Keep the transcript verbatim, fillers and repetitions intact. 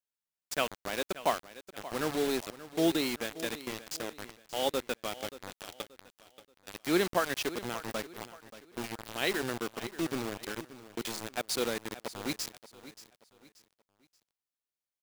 right at the park. Winter Woolley is a full day event dedicated to celebrating all that the five bikers are. I do it in partnership with Mountain Bike One, who you might remember from Proven Winter, which is an episode I did a couple weeks ago.